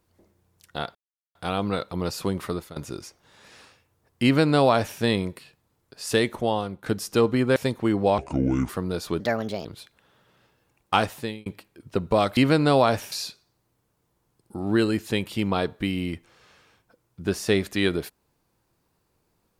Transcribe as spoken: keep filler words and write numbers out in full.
uh, and I'm gonna I'm gonna swing for the fences. Even though I think Saquon could still be there, I think we walk away from this with Derwin James. I think the Bucs, even though I really think he might be the safety of the